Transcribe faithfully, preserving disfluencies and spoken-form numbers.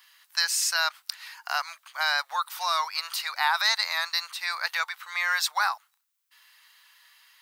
this uh, um, uh, workflow into Avid and into Adobe Premiere as well.